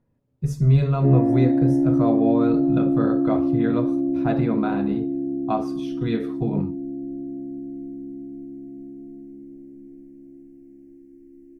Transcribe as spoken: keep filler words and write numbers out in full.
Is mian liom a bhuíochas a ghabháil le bhur go hiarlach Paddy O'Mahony as scríobhchuam.